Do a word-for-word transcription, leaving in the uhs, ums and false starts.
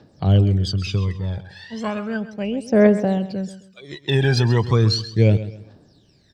island or some shit like that. Is that a real place or is that just? It is a real place. Yeah.